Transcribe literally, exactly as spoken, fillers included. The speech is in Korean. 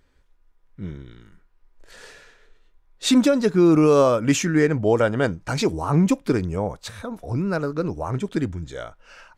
음. 심지어 이제 그 리슐리에는 뭘 하냐면 당시 왕족들은요, 참 어느 나라든 왕족들이 문제야.